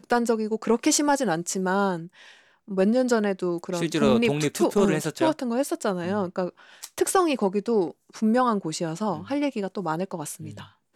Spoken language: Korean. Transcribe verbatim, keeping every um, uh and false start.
극단적이고 그렇게 심하진 않지만 몇 년 전에도 그런 실제로 독립, 독립 투표, 투표를 응, 했었죠. 투표 같은 거 했었잖아요. 음. 그러니까 특성이 거기도 분명한 곳이어서 음. 할 얘기가 또 많을 것 같습니다. 음.